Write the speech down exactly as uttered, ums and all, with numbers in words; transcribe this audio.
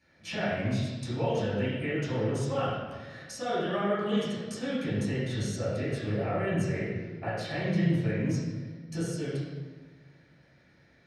changed to alter the editorial slope. So there are at least two contentious subjects where R N Z are changing things to suit